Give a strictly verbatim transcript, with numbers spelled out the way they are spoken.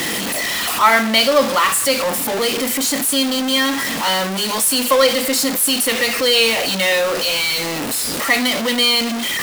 Our megaloblastic or folate deficiency anemia, um, we will see folate deficiency typically, you know, in pregnant women,